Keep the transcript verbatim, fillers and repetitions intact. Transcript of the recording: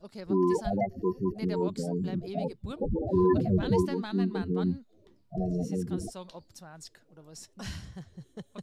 Okay, die sind nicht erwachsen, bleiben ewige Buben. Okay, wann ist ein Mann ein Mann? Wann? Das ist jetzt, kannst du sagen, ab zwanzig oder was?